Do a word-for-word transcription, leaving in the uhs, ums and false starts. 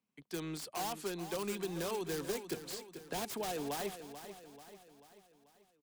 Victims often don't even know they're victims. That's why life